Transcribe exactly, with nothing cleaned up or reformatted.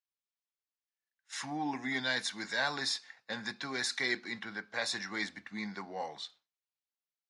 Fool reunites with Alice and the two escape into the passageways between the walls.